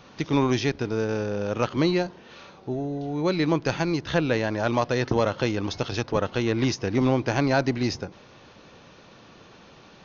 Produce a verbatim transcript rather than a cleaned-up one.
التكنولوجيات الرقميه، ويولي الممتحن يتخلى يعني على المعطيات الورقيه، المستخرجات الورقيه، الليسته. اليوم الممتحن يعدي بليسته.